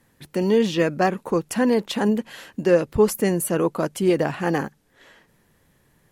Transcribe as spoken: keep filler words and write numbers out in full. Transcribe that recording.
تنج برکو تن چند ده پوستن سروکاتی ده هنه.